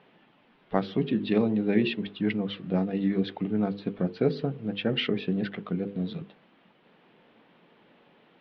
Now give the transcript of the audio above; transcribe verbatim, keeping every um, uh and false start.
По сути дела, независимость Южного Судана явилась кульминацией процесса, начавшегося несколько лет назад.